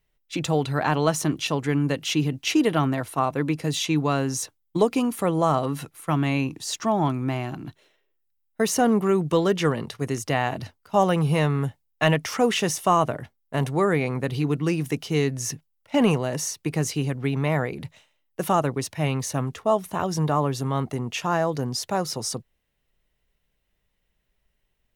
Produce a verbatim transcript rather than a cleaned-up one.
She told her adolescent children that she had cheated on their father because she was looking for love from a strong man. Her son grew belligerent with his dad, calling him an atrocious father and worrying that he would leave the kids penniless because he had remarried. The father was paying some twelve thousand dollars a month in child and spousal support.